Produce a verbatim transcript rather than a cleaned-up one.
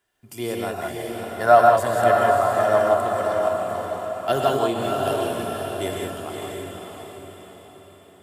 வீட்லேயே இருந்தாங்க. ஏதாவது பசங்க கேட்டுருப்பாங்க, ஏதாவது மக்கள் படுறாங்க, அதுதான் ஓய்வு.